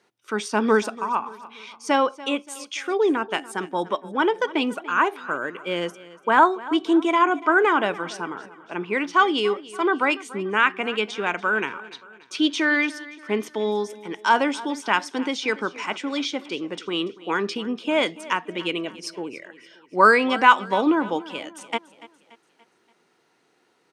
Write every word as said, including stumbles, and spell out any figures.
for summers off. So it's truly not that simple. But one of the things I've heard is, well, we can get out of burnout over summer. But I'm here to tell you, summer break's not going to get you out of burnout. Teachers, principals, and other school staff spent this year perpetually shifting between quarantining kids at the beginning of the school year, worrying about vulnerable kids, and